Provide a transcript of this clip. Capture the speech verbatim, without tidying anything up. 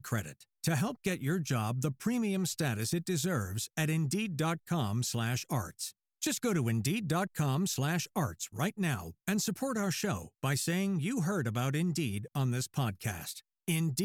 credit to help get your job the premium status it deserves at Indeed.com slash arts. Just go to Indeed.com slash arts right now and support our show by saying you heard about Indeed on this podcast. Indeed.